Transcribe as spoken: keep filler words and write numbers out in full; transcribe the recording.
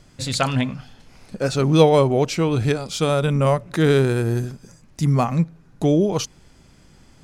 i sammenhæng? Altså udover awardshowet her, så er det nok øh, de mange gode og